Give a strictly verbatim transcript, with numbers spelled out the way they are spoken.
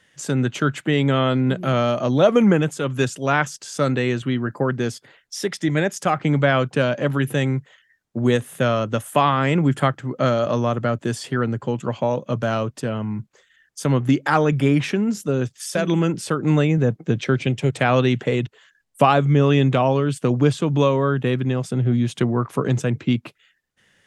And the church being on uh, eleven minutes of this last Sunday as we record this, sixty minutes, talking about uh, everything with uh, the fine. We've talked uh, a lot about this here in the Cultural Hall, about um, some of the allegations, the settlement, certainly, that the church in totality paid five million dollars. The whistleblower, David Nielsen, who used to work for Ensign Peak,